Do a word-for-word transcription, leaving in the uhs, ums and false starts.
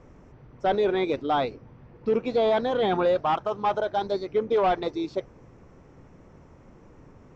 चा निर्णय घेतला आहे. तुर्कीच्या या निर्णयामुळे भारतात मात्र कांद्याच्या किमती वाढण्याची शक्यता